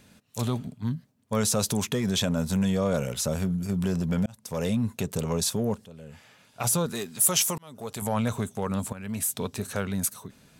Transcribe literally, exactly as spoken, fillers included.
Och då, mm. Var det så här stor steg du kände att nu gör jag det? Så här, hur, hur blev det bemött? Var det enkelt eller var det svårt? Eller? Alltså, det, först får man gå till vanliga sjukvården och få en remiss då till Karolinska sjukvården.